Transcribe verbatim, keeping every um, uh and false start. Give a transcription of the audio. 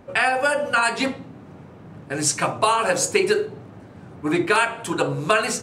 Whatever Najib and his cabal have stated with regard to the money's